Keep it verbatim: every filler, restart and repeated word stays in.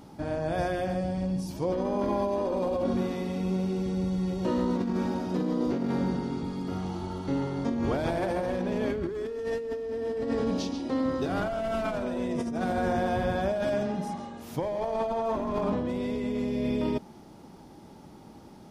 Hands for me when it reached down his hands for me.